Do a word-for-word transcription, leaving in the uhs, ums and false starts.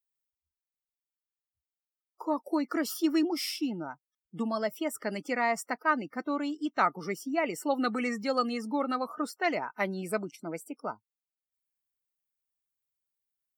«Какой красивый мужчина!» — думала Феска, натирая стаканы, которые и так уже сияли, словно были сделаны из горного хрусталя, а не из обычного стекла.